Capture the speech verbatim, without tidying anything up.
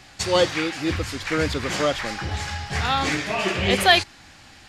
It's like to get this experience as a freshman. Um, it's like